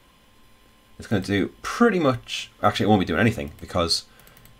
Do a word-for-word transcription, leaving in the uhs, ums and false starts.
It's going to do pretty much, actually it won't be doing anything because